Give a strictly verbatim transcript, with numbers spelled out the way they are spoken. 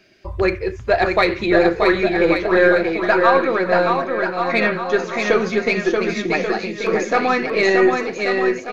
like it's the F Y P or the For You page where the algorithm kind of just shows you things that things you might like. So if someone is